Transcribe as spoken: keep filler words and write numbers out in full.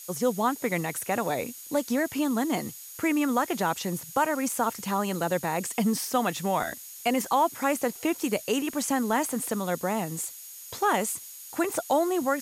you'll want for your next getaway, like European linen, premium luggage options, buttery soft Italian leather bags, and so much more. And is all priced at fifty to eighty percent less than similar brands. Plus, Quince only works